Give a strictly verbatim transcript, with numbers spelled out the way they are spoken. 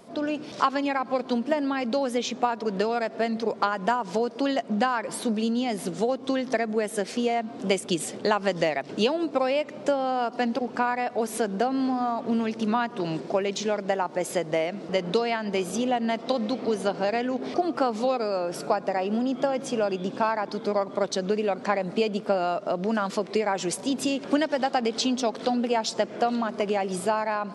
A venit raportul în plen, mai ai douăzeci și patru de ore pentru a da votul, dar, subliniez, votul trebuie să fie deschis, la vedere. E un proiect uh, pentru care o să dăm uh, un ultimatum colegilor de la P S D. De doi ani de zile ne tot duc cu zăhărelul, cum că vor uh, scoaterea imunităților, ridicarea tuturor procedurilor care împiedică uh, buna înfăptuire a justiției. Până pe data de cinci octombrie așteptăm materializarea